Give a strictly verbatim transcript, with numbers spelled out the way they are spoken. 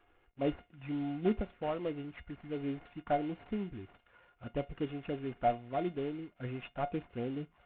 Mas de muitas formas a gente precisa às vezes ficar no simples. Até porque a gente às vezes está validando, a gente está testando